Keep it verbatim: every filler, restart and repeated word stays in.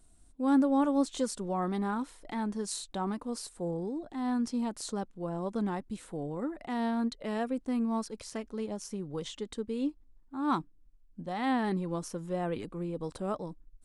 When the water was just warm enough and his stomach was full and he had slept well the night before and everything was exactly as he wished it to be, ah, then he was a very agreeable turtle.